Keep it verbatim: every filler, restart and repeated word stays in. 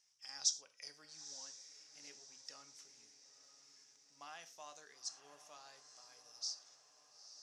Ask whatever you want, and it will be done for you. My Father is glorified by this.